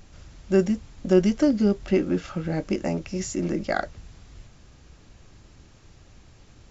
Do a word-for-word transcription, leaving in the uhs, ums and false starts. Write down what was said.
the, the little girl played with her rabbit and geese in the yard.